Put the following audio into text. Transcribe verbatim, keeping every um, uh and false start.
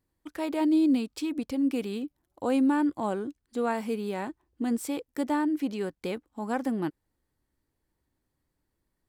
अल कायदानि नैथि बिथोनगिरि Ayman al जवाहिरीआ मोनसे गोदान भिडिअ' टेप हगारदोंमोन।